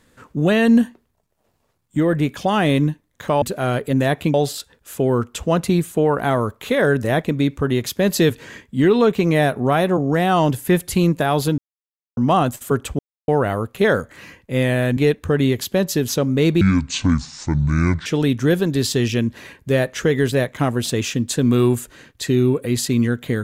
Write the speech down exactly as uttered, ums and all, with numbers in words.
When your decline calls uh, and that can calls for twenty-four hour care, that can be pretty expensive. You're looking at right around fifteen thousand dollars per month for twenty-four hour care, and get pretty expensive. So maybe it's a financially driven decision that triggers that conversation to move to a senior care